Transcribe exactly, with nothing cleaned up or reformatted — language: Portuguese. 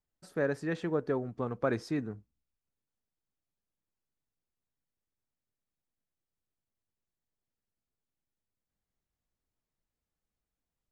As férias, você já chegou a ter algum plano parecido?